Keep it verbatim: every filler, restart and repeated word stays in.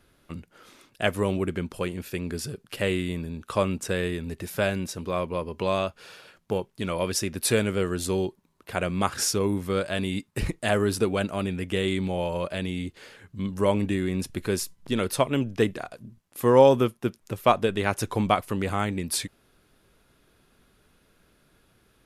everyone would have been pointing fingers at Kane and Conte and the defence and blah, blah, blah, blah. But, you know, obviously the turn of a result kind of masks over any errors that went on in the game or any wrongdoings because, you know, Tottenham, they for all the, the, the fact that they had to come back from behind in two